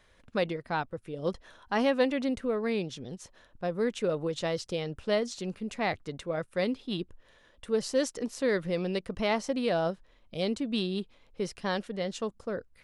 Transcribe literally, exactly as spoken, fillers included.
My dear Copperfield, I have entered into arrangements, by virtue of which I stand pledged and contracted to our friend Heep, to assist and serve him in the capacity of, and to be, his confidential clerk.